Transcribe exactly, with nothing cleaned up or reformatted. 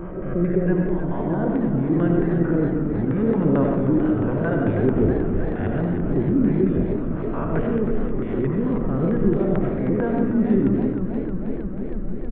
പുള്ളിക്കാരൻ ആദ്യം തീരുമാനിച്ചതിനേക്കാൾ ജീവനുള്ള ഒരു സമാധാനം നേരിട്ടില്ല. ഞാൻ ഒന്നുമില്ല. ആ പക്ഷേ എന്നോട് പറഞ്ഞിട്ടുള്ള ഏതാണെന്ന്